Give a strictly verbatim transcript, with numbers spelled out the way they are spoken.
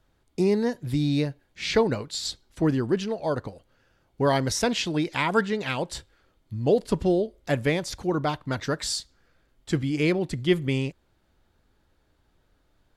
in the show notes for the original article, where I'm essentially averaging out multiple advanced quarterback metrics to be able to give me